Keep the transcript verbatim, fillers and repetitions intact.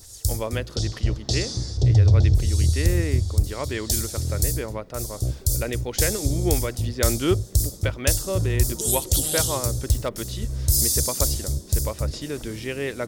On va mettre des priorités et il y aura des priorités et qu'on dira ben, au lieu de le faire cette année, ben, on va attendre l'année prochaine ou on va diviser en deux pour permettre ben, de pouvoir tout faire petit à petit. Mais c'est pas facile. C'est pas facile de gérer la